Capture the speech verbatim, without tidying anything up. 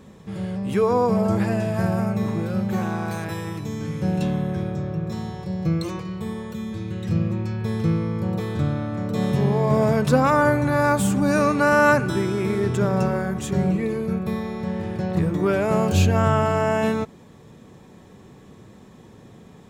Your hand will guide me, for darkness will not be dark to you, it will shine.